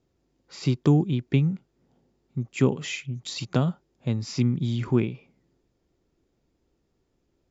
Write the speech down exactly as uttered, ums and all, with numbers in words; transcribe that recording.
Sitoh Yih Pin George Sita and Sim Yi Hui